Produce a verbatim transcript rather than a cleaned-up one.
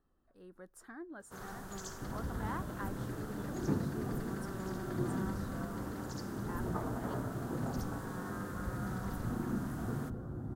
a return listener. Welcome back. I truly appreciate you tuning into the show. Have a great day.